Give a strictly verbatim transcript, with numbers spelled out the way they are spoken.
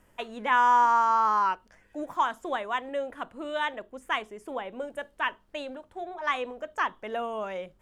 ไอ้ดอกกูขอสวยวันหนึ่งค่ะเพื่อนเดี๋ยวกูใส่สวยๆมึงจะจัดธีมลูกทุ่งอะไรมึงก็จัดไปเลย